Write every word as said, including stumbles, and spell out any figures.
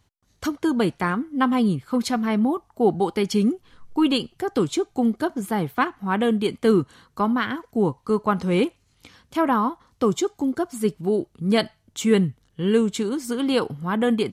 Thông tư bảy mươi tám năm hai nghìn không trăm hai mươi mốt của Bộ Tài chính quy định các tổ chức cung cấp giải pháp hóa đơn điện tử có mã của cơ quan thuế. Theo đó, tổ chức cung cấp dịch vụ nhận, truyền, lưu trữ dữ liệu hóa đơn điện